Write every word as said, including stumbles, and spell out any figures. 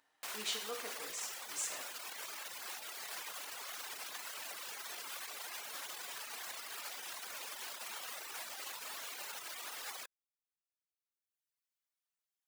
We should look at this, he said.